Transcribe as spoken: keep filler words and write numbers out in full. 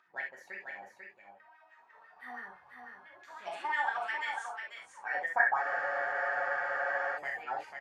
Like the street lamp, the street lamp. How, how, how, how, like this. Alright, this part bothers me.